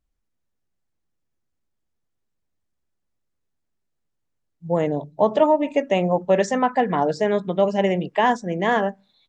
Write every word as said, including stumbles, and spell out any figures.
Bueno, otro hobby que tengo, pero ese es más calmado, ese no, no tengo que salir de mi casa ni nada,